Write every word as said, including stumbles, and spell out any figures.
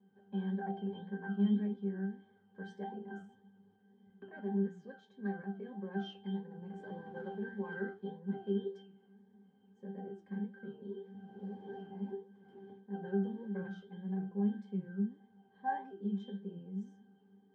and I can anchor my hand right here for steadiness. Alright, I'm going to switch to my Raphael brush, and I'm going to mix a little bit of water in my paint so that it's kind of creamy. Okay. I load the whole brush, and then I'm going to hug each of these